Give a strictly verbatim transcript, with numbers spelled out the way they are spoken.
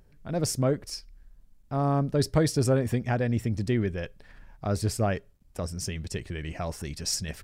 I never smoked. Um, those posters I don't think had anything to do with it. I was just like, doesn't seem particularly healthy to sniff